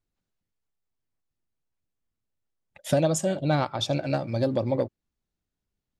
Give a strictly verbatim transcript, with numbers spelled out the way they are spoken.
فانا مثلا انا عشان انا مجال برمجه